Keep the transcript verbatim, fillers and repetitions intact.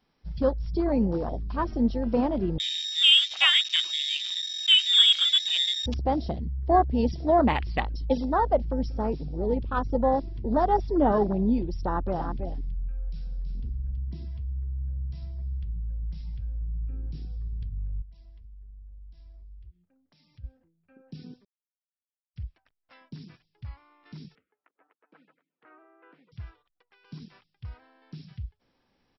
tilt steering wheel, passenger vanity, suspension, four-piece floor mat set. Is love at first sight really possible? Let us know when you stop in.